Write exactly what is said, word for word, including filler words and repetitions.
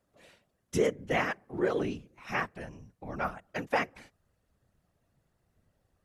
Did that really happen or not? In fact,